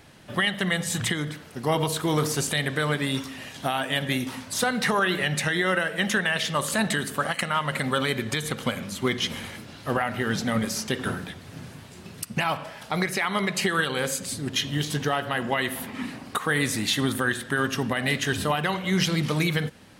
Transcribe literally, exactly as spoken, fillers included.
Grantham Institute, the Global School of Sustainability, uh, and the Suntory and Toyota International Centers for Economic and Related Disciplines, which around here is known as STICKERD. Now, I'm going to say I'm a materialist, which used to drive my wife crazy. She was very spiritual by nature, so I don't usually believe in